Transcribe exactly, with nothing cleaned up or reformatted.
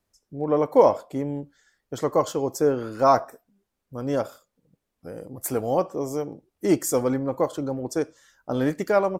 מול הלקוח, כי אם יש לקוח שרוצה רק, נניח, מצלמות, אז זה X, אבל אם לקוח שגם רוצה אנליטיקה על